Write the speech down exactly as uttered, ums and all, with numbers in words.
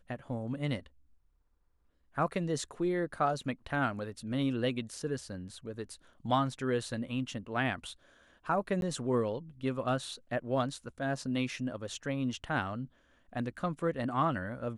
at home in it? How can this queer cosmic town with its many-legged citizens, with its monstrous and ancient lamps, how can this world give us at once the fascination of a strange town and the comfort and honor of